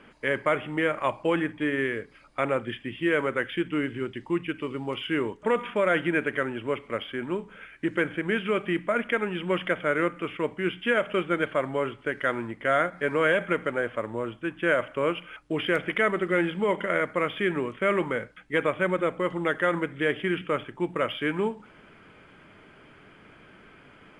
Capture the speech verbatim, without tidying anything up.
ε, υπάρχει μια απόλυτη αναντιστοιχεία μεταξύ του ιδιωτικού και του δημοσίου. Πρώτη φορά γίνεται κανονισμός πρασίνου. Υπενθυμίζω ότι υπάρχει κανονισμός καθαριότητας, ο οποίος και αυτός δεν εφαρμόζεται κανονικά, ενώ έπρεπε να εφαρμόζεται και αυτός. Ουσιαστικά με τον κανονισμό πρασίνου θέλουμε για τα θέματα που έχουν να κάνουν με τη διαχείριση του αστικού πρασίνου